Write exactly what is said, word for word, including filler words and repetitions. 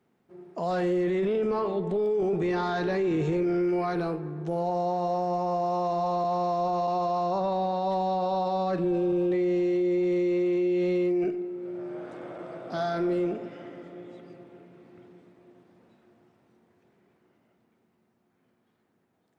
غير المغضوب عليهم ولا الضالين آمين.